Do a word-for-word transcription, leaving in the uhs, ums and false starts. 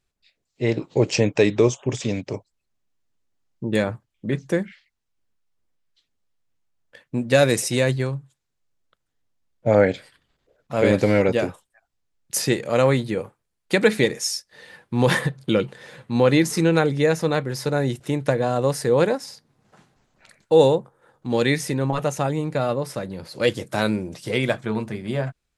El ochenta y dos por ciento. Ya, ¿viste? Ya decía yo. A ver, A ver, pregúntame ahora tú. ya. Sí, ahora voy yo. ¿Qué prefieres? Mo- LOL. ¿Morir si no nalgueas a una persona distinta cada doce horas? ¿O morir si no matas a alguien cada dos años? Oye, que están heavy las preguntas hoy día.